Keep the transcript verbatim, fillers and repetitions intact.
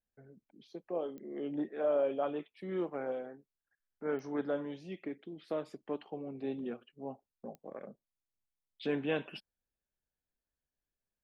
Euh, je sais pas, euh, les- euh, la lecture, euh, euh, jouer de la musique et tout ça, c'est pas trop mon délire, tu vois. Donc, euh, j'aime bien tout